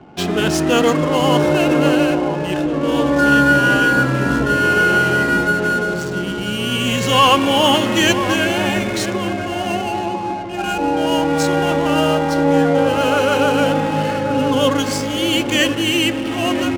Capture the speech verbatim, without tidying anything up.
Schwester Rochere, ich wollte dir, sie ist einmal gedenkst und auch ihren Mund zum Hand gewährt, nur sie geliebt und